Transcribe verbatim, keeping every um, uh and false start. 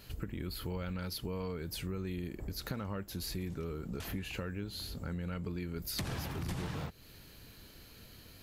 pretty useful, and as well, it's really it's kind of hard to see the the fuse charges. I mean, I believe it's, it's visible.